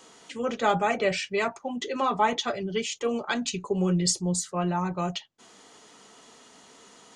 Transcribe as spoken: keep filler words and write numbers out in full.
wurde dabei der Schwerpunkt immer weiter in Richtung Antikommunismus verlagert.